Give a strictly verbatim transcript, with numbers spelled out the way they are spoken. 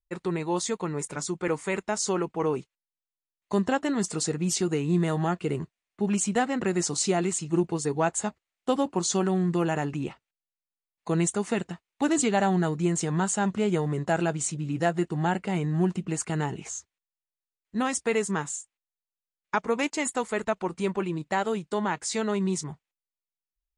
tu negocio con nuestra super oferta solo por hoy. Contrate nuestro servicio de email marketing, publicidad en redes sociales y grupos de WhatsApp, todo por solo un dólar al día. Con esta oferta, puedes llegar a una audiencia más amplia y aumentar la visibilidad de tu marca en múltiples canales. No esperes más. Aprovecha esta oferta por tiempo limitado y toma acción hoy mismo.